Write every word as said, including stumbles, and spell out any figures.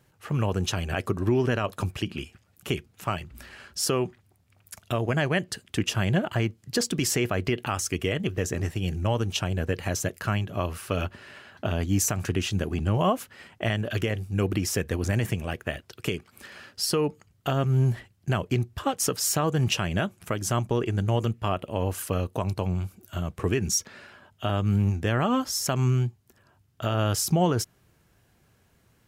from northern China. I could rule that out completely. Okay, fine. So uh, when I went to China, I just to be safe, I did ask again if there's anything in northern China that has that kind of uh, uh, Yisang tradition that we know of. And again, nobody said there was anything like that. Okay, so um, now in parts of southern China, for example, in the northern part of uh, Guangdong uh, province, um, there are some uh, smaller